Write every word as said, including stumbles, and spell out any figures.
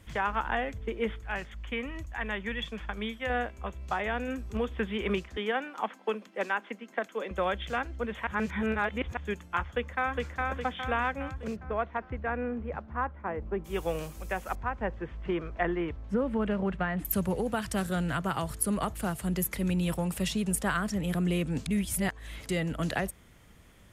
Jahre alt. Sie ist als Kind einer jüdischen Familie aus Bayern, musste sie emigrieren aufgrund der Nazi-Diktatur in Deutschland. Und es hat dann nach Südafrika verschlagen. Und dort hat sie dann die Apartheid-Regierung und das Apartheid-System erlebt. So wurde Ruth Weins zur Beobachterin, aber auch zum Opfer von Diskriminierung verschiedenster Art in ihrem Leben. Und als